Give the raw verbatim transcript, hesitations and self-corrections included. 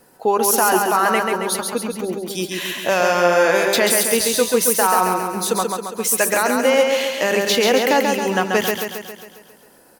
corsa al pane con un sacco di buchi, eh, c'è spesso questa, insomma, questa grande ricerca di una per